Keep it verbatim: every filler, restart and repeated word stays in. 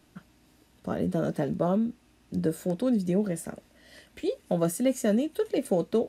pour aller dans notre album de photos et de vidéos récentes. Puis, on va sélectionner toutes les photos